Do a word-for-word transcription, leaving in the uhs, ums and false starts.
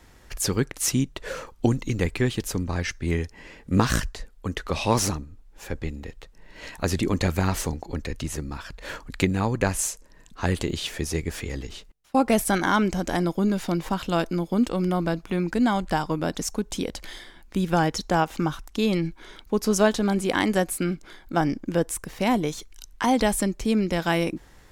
zurückzieht und in der Kirche zum Beispiel Macht und Gehorsam verbindet. Also die Unterwerfung unter diese Macht. Und genau das halte ich für sehr gefährlich. Vorgestern Abend hat eine Runde von Fachleuten rund um Norbert Blüm genau darüber diskutiert. Wie weit darf Macht gehen? Wozu sollte man sie einsetzen? Wann wird's gefährlich? All das sind Themen der Reihe